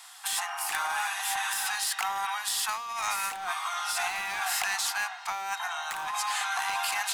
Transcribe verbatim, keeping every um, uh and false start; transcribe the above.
If it's gone, we're so alive. See your face lit by the lights. They can't